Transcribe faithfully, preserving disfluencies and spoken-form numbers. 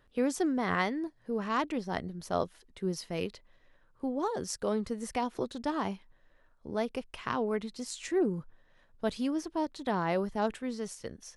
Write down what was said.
Here was a man who had resigned himself to his fate, who was going to the scaffold to die. Like a coward, it is true, but he was about to die without resistance,